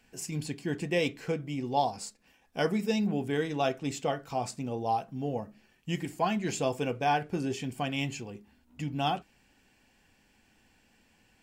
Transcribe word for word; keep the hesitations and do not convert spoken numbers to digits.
seems secure today could be lost. Everything will very likely start costing a lot more. You could find yourself in a bad position financially. Do not